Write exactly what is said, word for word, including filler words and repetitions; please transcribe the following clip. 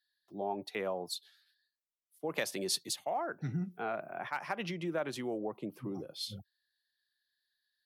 long tails. Forecasting is is hard. Mm-hmm. Uh, how, how did you do that as you were working through this?